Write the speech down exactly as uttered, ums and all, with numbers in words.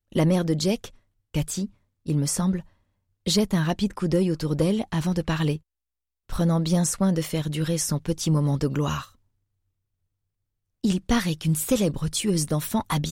La mère de Jack, Cathy, il me semble, jette un rapide coup d'œil autour d'elle avant de parler, prenant bien soin de faire durer son petit moment de gloire. « Il paraît qu'une célèbre tueuse d'enfants habite